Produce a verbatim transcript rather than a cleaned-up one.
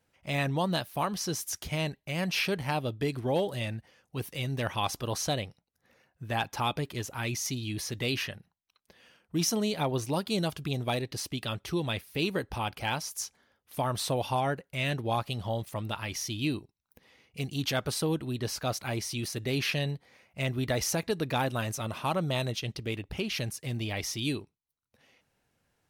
and one that pharmacists can and should have a big role in within their hospital setting. That topic is I C U sedation. Recently, I was lucky enough to be invited to speak on two of my favorite podcasts, Pharm So Hard and Walking Home from the I C U. In each episode, we discussed I C U sedation, and we dissected the guidelines on how to manage intubated patients in the I C U.